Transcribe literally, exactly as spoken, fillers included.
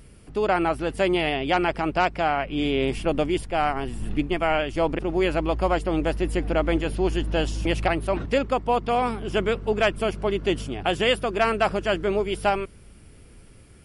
Która na zlecenie Jana Kantaka i środowiska Zbigniewa Ziobry próbuje zablokować tą inwestycję, która będzie służyć też mieszkańcom, tylko po to, żeby ugrać coś politycznie. A że jest to granda, chociażby mówi sam